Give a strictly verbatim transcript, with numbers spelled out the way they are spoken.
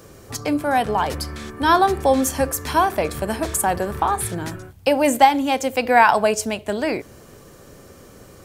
Infrared light. Nylon forms hooks perfect for the hook side of the fastener. It was then he had to figure out a way to make the loop.